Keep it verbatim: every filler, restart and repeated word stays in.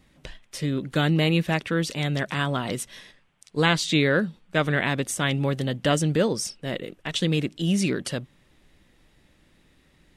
to gun manufacturers and their allies. Last year, Governor Abbott signed more than a dozen bills that actually made it easier to